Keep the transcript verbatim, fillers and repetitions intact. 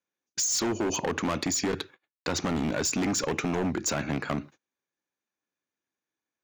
ist so hochautomatisiert, dass man ihn als linksautonom bezeichnen kann.